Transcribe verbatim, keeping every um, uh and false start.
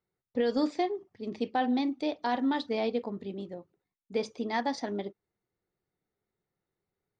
Producen principalmente armas de aire comprimido, destinadas al mercado.